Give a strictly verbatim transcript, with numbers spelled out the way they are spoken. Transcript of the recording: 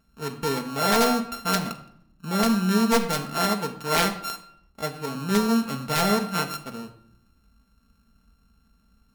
would be a narrow tunnel, more needed than all the grass of your new endowed hospital.